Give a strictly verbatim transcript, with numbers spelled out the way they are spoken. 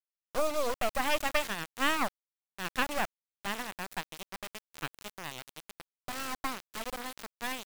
เออแต่จะให้ฉันไปหาข้าวหาข้าวที่แบบร้านอาหารตามสั่งที่เขาไม่ได้ขายที่ไหนบ้าป่ะเขาไม่ต้องให้ทำให้